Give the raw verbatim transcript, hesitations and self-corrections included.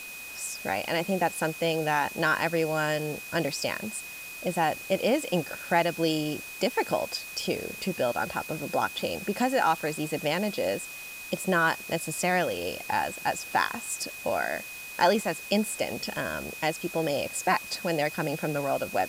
right? And I think that's something that not everyone understands, is that it is incredibly difficult to, to build on top of a blockchain. Because it offers these advantages, it's not necessarily as, as fast or at least as instant um, as people may expect when they're coming from the world of Web